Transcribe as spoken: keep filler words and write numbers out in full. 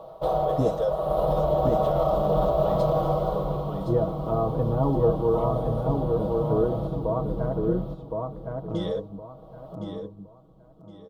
Yeah. Yeah, um, and now we're we're on and now we're we're Spock actor, Spock actor. Yeah. Yeah.